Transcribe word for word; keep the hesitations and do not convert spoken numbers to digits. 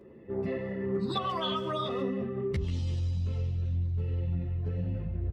The more I run,